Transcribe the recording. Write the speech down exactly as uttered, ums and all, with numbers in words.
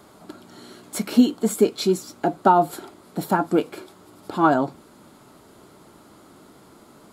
to keep the stitches above the fabric pile.